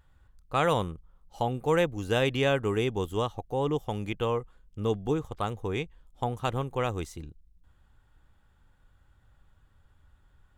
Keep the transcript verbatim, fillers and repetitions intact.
কাৰণ শংকৰে বুজাই দিয়াৰ দৰেই বজোৱা সকলো সংগীতৰ নব্বৈ শতাংশই সংসাধন কৰা হৈছিল।